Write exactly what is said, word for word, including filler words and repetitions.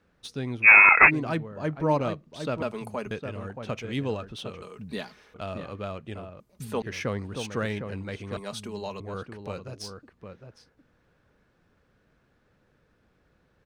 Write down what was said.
things. I mean, I I brought up Seven quite a bit in our Touch of Evil episode. Yeah, uh, yeah. about you know uh, you're showing restraint and making us do a lot of work, but that's but that's.